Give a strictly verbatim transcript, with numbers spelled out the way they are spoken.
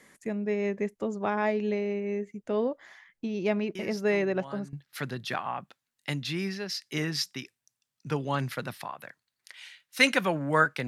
de, de estos bailes y todo, y, y a mí es Is the de, de las cosas. one for the job, and Jesus is the the one for the Father. Think of a work